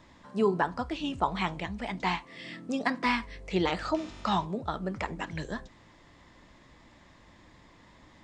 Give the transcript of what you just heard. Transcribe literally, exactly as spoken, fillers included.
Dù bạn có cái hy vọng hàn gắn với anh ta, nhưng anh ta thì lại không còn muốn ở bên cạnh bạn nữa.